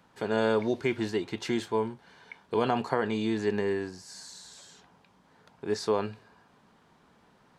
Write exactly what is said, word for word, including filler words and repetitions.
And uh, wallpapers that you could choose from. The one I'm currently using is this one.